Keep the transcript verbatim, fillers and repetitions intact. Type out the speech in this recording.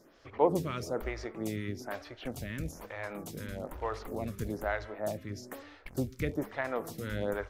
Both of us are basically science fiction fans, and uh, of course one of the desires we have is to get this kind of, uh, let's